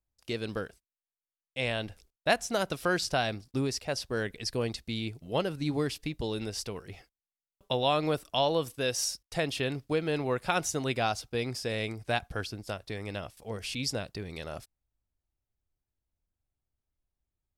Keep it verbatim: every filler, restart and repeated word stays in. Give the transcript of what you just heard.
given birth. And that's not the first time Louis Keseberg is going to be one of the worst people in this story. Along with all of this tension, women were constantly gossiping, saying that person's not doing enough or she's not doing enough.